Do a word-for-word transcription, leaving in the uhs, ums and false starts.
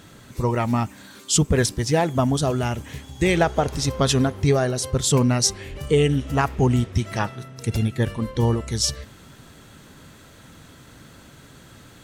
programa súper especial. Vamos a hablar de la participación activa de las personas en la política, que tiene que ver con todo lo que es